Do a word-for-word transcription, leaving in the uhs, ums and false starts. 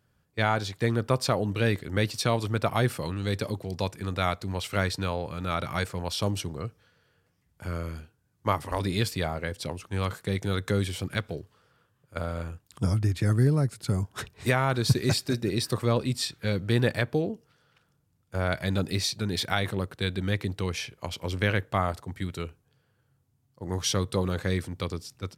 Ja, dus ik denk dat dat zou ontbreken. Een beetje hetzelfde als met de iPhone. We weten ook wel dat inderdaad, toen was vrij snel uh, na de iPhone was Samsung er. Uh, maar vooral die eerste jaren heeft Samsung heel erg gekeken naar de keuzes van Apple. Uh, nou, dit jaar weer lijkt het zo. Ja, dus er is, er is toch wel iets uh, binnen Apple. Uh, en dan is, dan is eigenlijk de, de Macintosh als, als werkpaardcomputer ook nog zo toonaangevend dat het... Dat,